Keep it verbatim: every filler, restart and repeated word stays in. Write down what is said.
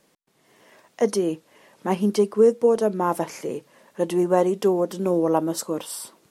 Ydy, mae hi'n digwydd bod yma felly, rydw i wedi dod yn ôl am y sgwrs.